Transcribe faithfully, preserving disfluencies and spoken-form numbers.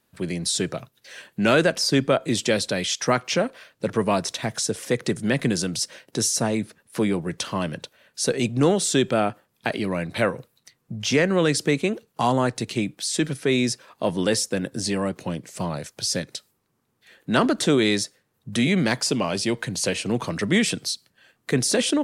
within super. Know that super is just a structure that provides tax-effective mechanisms to save for your retirement. So ignore super at your own peril. Generally speaking, I like to keep super fees of less than zero point five percent. Number two is, do you maximize your concessional contributions? Concessional